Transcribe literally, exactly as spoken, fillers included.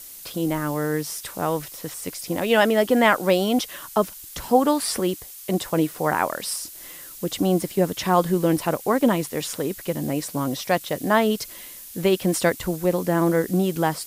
fourteen hours, twelve to sixteen hours, you know, I mean, like in that range of total sleep in twenty-four hours, which means if you have a child who learns how to organize their sleep, get a nice long stretch at night, they can start to whittle down or need less